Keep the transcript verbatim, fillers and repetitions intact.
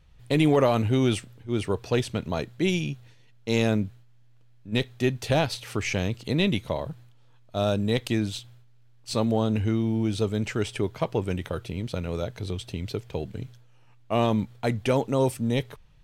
any word on who his, who his replacement might be. And Nick did test for Shank in IndyCar. Uh, Nick is someone who is of interest to a couple of IndyCar teams. I know that because those teams have told me. Um, I don't know if Nick